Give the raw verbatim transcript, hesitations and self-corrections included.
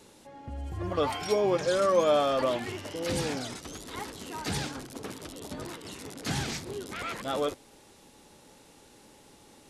I'm gonna throw an arrow at him. Boom. Not with.